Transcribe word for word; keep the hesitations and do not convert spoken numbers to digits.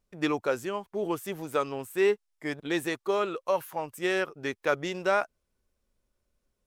de l'occasion pour aussi vous annoncer que les écoles hors frontières de Cabinda